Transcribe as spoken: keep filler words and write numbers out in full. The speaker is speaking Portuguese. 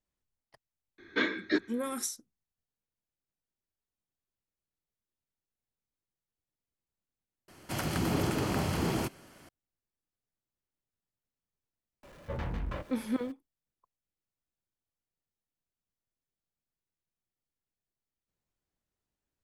Nossa. Uhum.